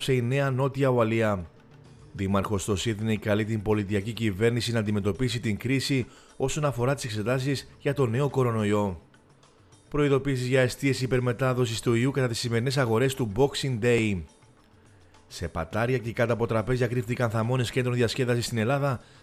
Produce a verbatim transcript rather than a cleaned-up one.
η Νέα Νότια Ουαλία. Δήμαρχος στο Σίδνεϊ καλεί την πολιτιακή κυβέρνηση να αντιμετωπίσει την κρίση όσον αφορά τις εξετάσεις για το νέο κορονοϊό. Προειδοποίησεις για εστίες υπερμετάδοσης του ιού κατά τις σημερινές αγορές του Boxing Day. Σε πατάρια και κάτω από τραπέζια κρύφτηκαν θαμώνες κέντρων διασκέδασης στην Ελλάδα,